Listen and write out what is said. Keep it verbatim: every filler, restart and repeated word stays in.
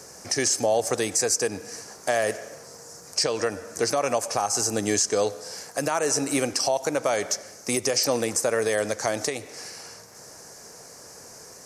Too small for the existing uh, children. There's not enough classes in the new school. And that isn't even talking about the additional needs that are there in the county.